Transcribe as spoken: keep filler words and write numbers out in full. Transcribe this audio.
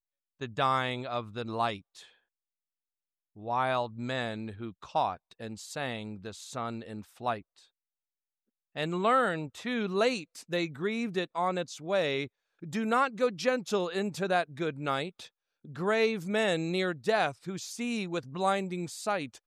the dying of the light, wild men who caught and sang the sun in flight, and learned too late they grieved it on its way. Do not go gentle into that good night. Grave men near death who see with blinding sight